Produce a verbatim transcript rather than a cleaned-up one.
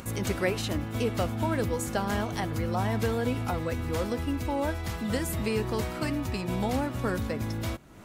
Integration. If affordable style and reliability are what you're looking for, this vehicle couldn't be more perfect.